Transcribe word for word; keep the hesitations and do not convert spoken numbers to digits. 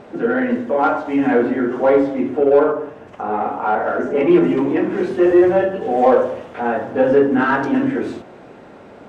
Is there any thoughts, being I was here twice before? Uh, are any of you interested in it, or uh, does it not interest